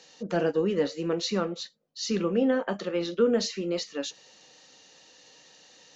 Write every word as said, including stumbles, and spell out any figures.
De reduïdes dimensions, s'il·lumina a través d'unes finestres.